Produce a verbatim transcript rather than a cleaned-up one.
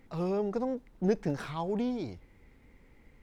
เออมันก็ต้องนึกถึงเขาดิ